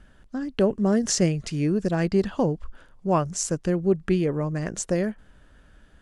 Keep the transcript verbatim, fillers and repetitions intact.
I don't mind saying to you that I did hope once that there would be a romance there.